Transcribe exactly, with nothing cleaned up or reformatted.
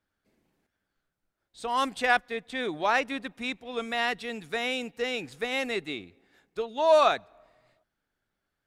Psalm chapter two, why do the people imagine vain things, vanity? The Lord